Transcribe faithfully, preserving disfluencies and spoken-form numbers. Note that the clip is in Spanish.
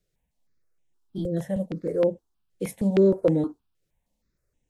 y no se recuperó. Estuvo como